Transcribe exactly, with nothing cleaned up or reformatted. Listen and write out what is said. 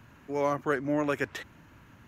will operate more like a